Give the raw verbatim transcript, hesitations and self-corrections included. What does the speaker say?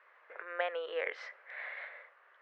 many years.